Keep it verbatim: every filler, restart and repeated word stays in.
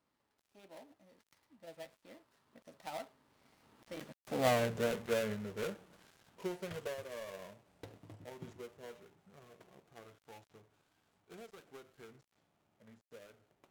cable is, goes right here with the power. So you can slide that guy into there. Cool thing about uh, all these web project uh, products also, it has like web pins on each side.